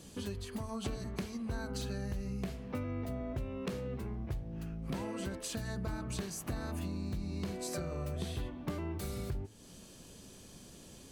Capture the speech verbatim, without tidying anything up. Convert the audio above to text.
Żyć może inaczej. Może trzeba przestawić coś.